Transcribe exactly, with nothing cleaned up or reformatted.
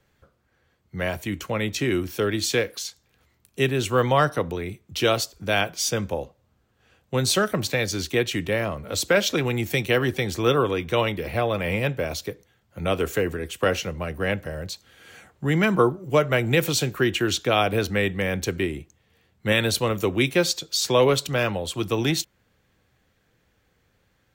Matthew twenty-two thirty-six. It is remarkably just that simple. When circumstances get you down, especially when you think everything's literally going to hell in a handbasket, another favorite expression of my grandparents, remember what magnificent creatures God has made man to be. Man is one of the weakest, slowest mammals with the least